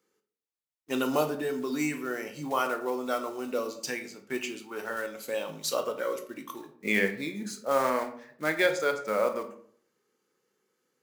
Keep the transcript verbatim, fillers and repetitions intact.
And the mother didn't believe her, and he wound up rolling down the windows and taking some pictures with her and the family. So I thought that was pretty cool. Yeah, he's, um, and I guess that's the other